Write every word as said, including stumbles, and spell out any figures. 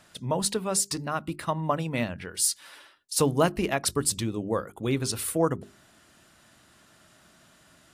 Most of us did not become money managers. So let the experts do the work. Wave is affordable.